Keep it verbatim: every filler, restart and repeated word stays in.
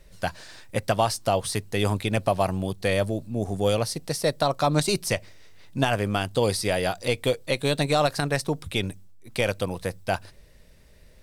että, että vastaus sitten johonkin epävarmuuteen ja muuhun voi olla sitten se, että alkaa myös itse nälvimään toisia. Ja eikö, eikö jotenkin Alexander Stubbkin kertonut, että